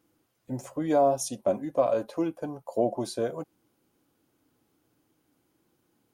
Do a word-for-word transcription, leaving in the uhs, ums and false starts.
Im Frühjahr sieht man überall Tulpen, Krokusse und